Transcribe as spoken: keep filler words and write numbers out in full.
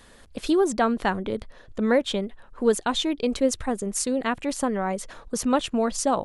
If he was dumbfounded, the merchant, who was ushered into his presence soon after sunrise, was much more so.